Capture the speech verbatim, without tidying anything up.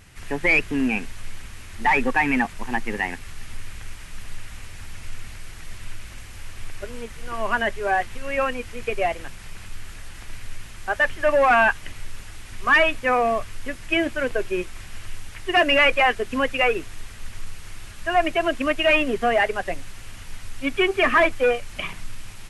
書生禁煙だいごかいめのお話でございます。今日のお話は収容についてであります。私どもは毎朝出勤するとき、靴が磨いてあると気持ちがいい。人が見ても気持ちがいいにそうじゃありません。一日履いて